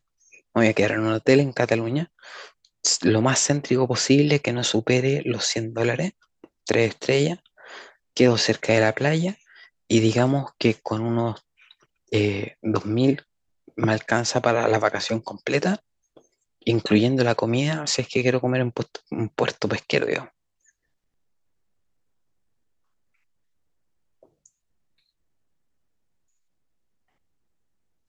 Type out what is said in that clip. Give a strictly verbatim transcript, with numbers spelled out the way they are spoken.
Me voy a quedar en un hotel en Cataluña, s- lo más céntrico posible, que no supere los cien dólares, tres estrellas, quedo cerca de la playa y digamos que con unos eh, dos mil me alcanza para la vacación completa, incluyendo la comida, si es que quiero comer en puerto, un puerto pesquero, digamos.